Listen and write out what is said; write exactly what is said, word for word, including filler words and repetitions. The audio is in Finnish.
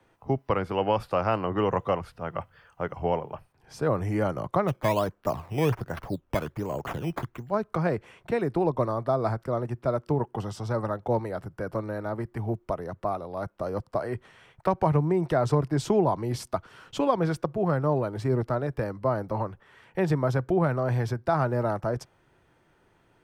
hupparin silloin vastaan. Hän on kyllä rokannut sitä aika, aika huolella. Se on hienoa. Kannattaa laittaa Loistokästä hupparitilaukseen itsekin. Vaikka hei, kelit ulkona on tällä hetkellä ainakin täällä Turkkusessa sen verran komiat, ettei tonne enää vitti hupparia päälle laittaa, jotta ei tapahdu minkään sortin sulamista. Sulamisesta puheen ollen, niin siirrytään eteenpäin tuohon ensimmäiseen puheenaiheeseen tähän erään. Tai itse